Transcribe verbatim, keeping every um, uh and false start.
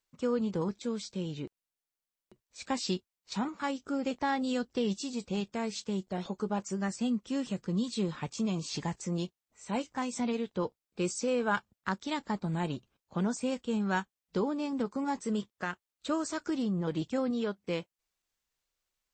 況に同調している。しかし、上海クーデターによって一時停滞していた北伐がせんきゅうひゃくにじゅうはちねんしがつに再開されると、劣勢は明らかとなり、この政権は同年ろくがつみっか、張作霖の離京によって、